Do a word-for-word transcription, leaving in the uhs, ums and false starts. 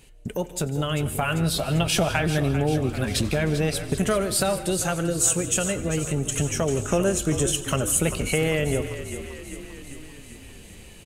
Up to nine fans. I'm not sure how many more we can actually go with this. The controller itself does have a little switch on it where you can control the colours. We just kind of flick it here and you'll